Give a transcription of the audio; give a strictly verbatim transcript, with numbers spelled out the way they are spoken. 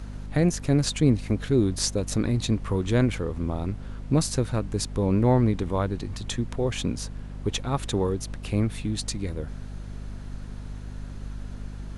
Hence Canestrini concludes that some ancient progenitor of man must have had this bone normally divided into two portions, which afterwards became fused together.